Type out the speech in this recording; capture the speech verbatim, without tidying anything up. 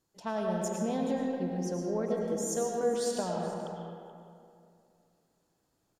Battalion's commander, he was awarded the Silver Star.